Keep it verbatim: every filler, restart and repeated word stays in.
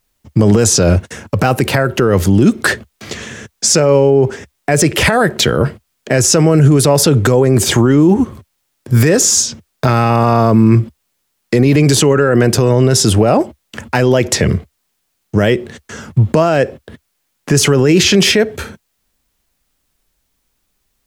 Melissa about the character of Luke. So as a character, as someone who is also going through this, um, an eating disorder or mental illness as well, I liked him, right? But this relationship